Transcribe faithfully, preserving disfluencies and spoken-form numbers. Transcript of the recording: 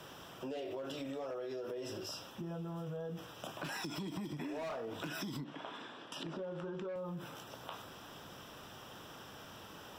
Nate, what do you do on a regular basis? Get under my bed. Why? Because there's um